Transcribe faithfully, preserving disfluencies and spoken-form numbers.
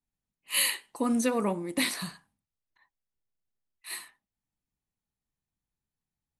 根性論みたいな。